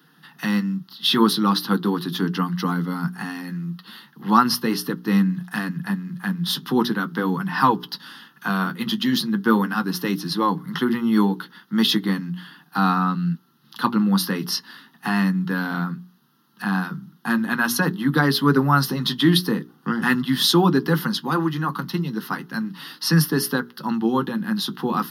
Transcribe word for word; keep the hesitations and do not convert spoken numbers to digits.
And she also lost her daughter to a drunk driver. And once they stepped in and, and, and supported that bill and helped uh, introducing the bill in other states as well, including New York, Michigan, um, a couple more states. And, uh, uh, and, and I said, you guys were the ones that introduced it. Right. And you saw the difference. Why would you not continue the fight? And since they stepped on board and, and support our